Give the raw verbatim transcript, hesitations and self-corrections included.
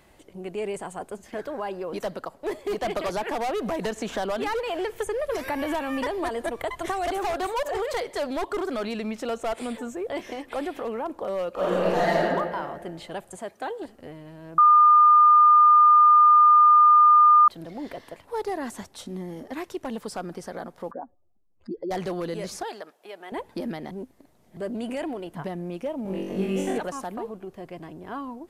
እንግዲህ ሬሳ ሳጥን ስለጡ ዋየው ይጠብቀው ይጠብቀው ዛካባቢ ባይደርስ ይሻላል ያኔ ልፍስነት በቃ እንደዛ ነው የሚለን ማለት ነው ቀጥታ ወደ ወደሞ ሞክሩት ነው ሊል የሚችለው ሳጥኑን ትዚ ቆንጆ ፕሮግራም ቆንጆ አዎ ትንሽ ረፍት ሰጥቷል እንደሞ እንቀጥል ወደ ራሳችን ራኪ ባለፈው ሳምንት የሰራነው ፕሮግራም ያልደወለልሽ ሰው የለም የመነን የመነን በሚገርም ሁኔታ በሚገርም ሁኔታ ሁሉ ተገናኛው